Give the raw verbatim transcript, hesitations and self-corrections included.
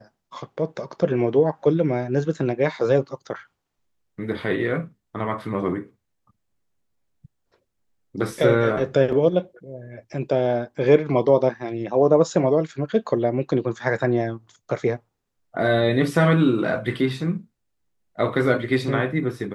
خططت اكتر للموضوع كل ما نسبة النجاح زادت اكتر. دي حقيقة، أنا معاك في النقطة دي. بس آه، آه، طيب اقول لك، آه، انت غير الموضوع ده، يعني هو ده بس الموضوع اللي في دماغك ولا ممكن يكون في حاجة تانية بتفكر فيها؟ آه، نفسي أعمل أبلكيشن أو كذا أبلكيشن مم. عادي، بس